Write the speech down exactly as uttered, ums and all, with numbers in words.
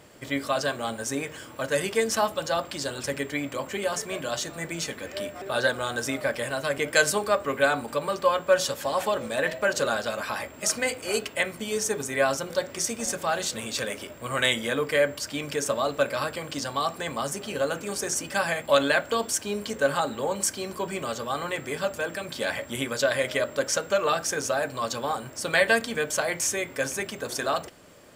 ख्वाजा इमरान नज़ीर और तहरीक इंसाफ पंजाब की general secretary doctor Yasmin Rashid ने भी शिरकत की। ख्वाजा इमरान नज़ीर का कहना था कि कर्जों का प्रोग्राम मुकम्मल तौर पर शफाफ और मेरिट पर चलाया जा रहा है। इसमें एक एम पी ए से वज़ीर आज़म तक किसी की सिफारिश नहीं चलेगी। उन्होंने येलो कैब स्कीम के सवाल पर कहा कि उनकी जमात ने माजी की गलतियों से सीखा है और लैपटॉप स्कीम की तरह लोन स्कीम को भी नौजवानों ने बेहद वेलकम किया है। यही वजह है कि अब तक सत्तर लाख से ज्यादा नौजवान सुमेटा की वेबसाइट से कर्जे की तफसीलात